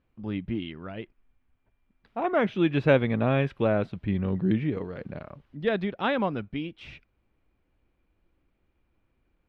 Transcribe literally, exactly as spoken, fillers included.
be, right? I'm actually just having a nice glass of Pinot Grigio right now. Yeah, dude, I am on the beach.